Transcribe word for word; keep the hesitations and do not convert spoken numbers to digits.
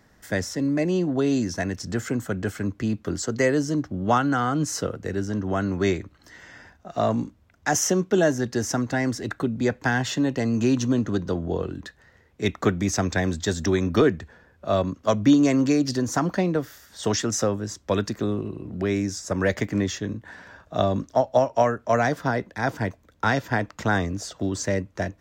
in many ways, and it's different for different people. So there isn't one answer. There isn't one way. Um, as simple as it is, sometimes it could be a passionate engagement with the world. It could be sometimes just doing good, um, or being engaged in some kind of social service, political ways, some recognition. Um, or, or, or, or I've had, I've had, I've had clients who said that